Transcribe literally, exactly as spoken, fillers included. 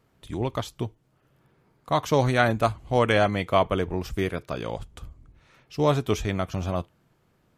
julkaistu. Kaksi ohjainta, H D M I-kaapeli plus virtajohto. Suositushinnaksi on sanottu